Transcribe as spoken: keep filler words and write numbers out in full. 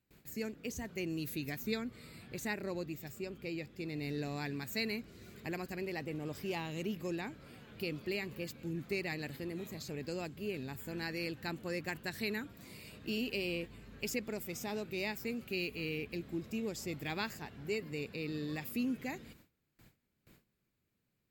esa tecnificación, esa robotización que ellos tienen en los almacenes. Hablamos también de la tecnología agrícola que emplean, que es puntera en la región de Murcia, sobre todo aquí en la zona del campo de Cartagena, y eh, ese procesado que hacen que eh, el cultivo se trabaja desde el, la finca